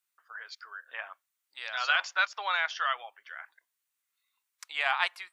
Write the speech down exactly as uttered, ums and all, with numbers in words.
for his career. Yeah. Yeah. Now, so. that's that's the one Astro I won't be drafting. Yeah, I do